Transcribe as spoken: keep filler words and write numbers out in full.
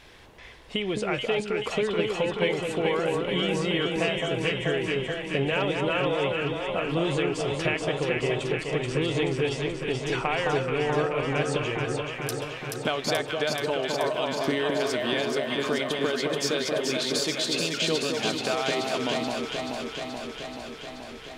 He was, I think, clearly hoping for an easier path to victory, and now he's not only uh, losing some tactical engagements, but he's losing this entire war of messaging. Now, exact death tolls are unclear as of yet. The Ukraine's president says at least sixteen children have died among them.